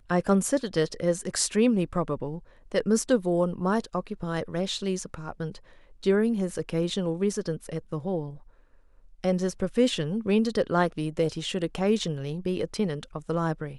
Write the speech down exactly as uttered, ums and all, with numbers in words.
I considered it as extremely probable that Mister Vaughan might occupy Rashleigh's apartment during his occasional residence at the Hall, and his profession rendered it likely that he should occasionally be a tenant of the library.